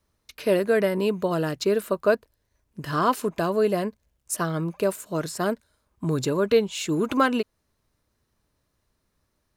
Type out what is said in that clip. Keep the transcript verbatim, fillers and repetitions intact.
खेळगड्यांनी बॉलाचेर फकत धा फूटांवयल्यान सामक्या फोर्सान म्हजेवटेन शूट मारली.